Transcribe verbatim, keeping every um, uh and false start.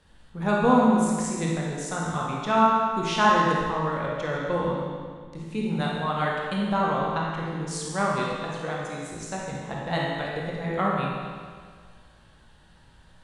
Rehoboam was succeeded by his son Abijah, who shattered the power of Jeroboam, defeating that monarch in battle after he was surrounded, as Ramses the Second had been, by the Hittite army.